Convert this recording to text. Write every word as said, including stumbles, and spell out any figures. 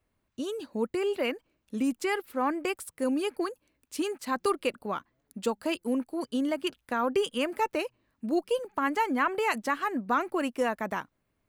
ᱤᱧ ᱦᱳᱴᱮᱞ ᱨᱮᱱ ᱞᱤᱪᱟᱹᱲ ᱯᱷᱨᱚᱱᱴ ᱰᱮᱥᱠ ᱠᱟᱹᱢᱤᱭᱟᱹ ᱠᱚᱧ ᱪᱷᱤᱝᱪᱷᱟᱹᱛᱩᱨ ᱠᱮᱫ ᱠᱚᱣᱟ ᱡᱚᱠᱷᱮᱡ ᱩᱱᱠᱩ ᱤᱧ ᱞᱟᱹᱜᱤᱫ ᱠᱟᱹᱣᱰᱤ ᱮᱢ ᱠᱟᱛᱮ ᱵᱩᱠᱤᱝ ᱯᱟᱸᱡᱟ ᱧᱟᱢ ᱨᱮᱭᱟᱜ ᱡᱟᱦᱟᱱ ᱵᱟᱝ ᱠᱚ ᱨᱤᱠᱟᱹ ᱟᱠᱟᱫᱟ ᱾